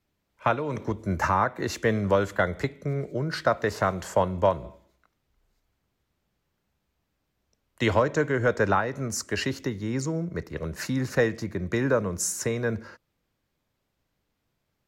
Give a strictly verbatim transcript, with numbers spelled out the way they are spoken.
Hallo und guten Tag, ich bin Wolfgang Picken und Stadtdechant von Bonn. Die heute gehörte Leidensgeschichte Jesu mit ihren vielfältigen Bildern und Szenen